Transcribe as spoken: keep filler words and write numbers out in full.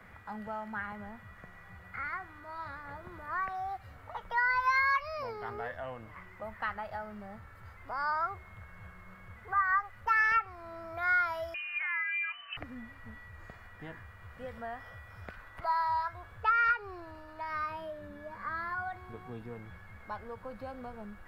Ông vô mai mà. À mai chơi anh. Bông cành đây ôn. Bông cành đây ôn nữa. Bông bông cành này. Biết. Biết mà. Bông cành này ôn. Được người duyên. Bạn luôn cô duyên mà gần.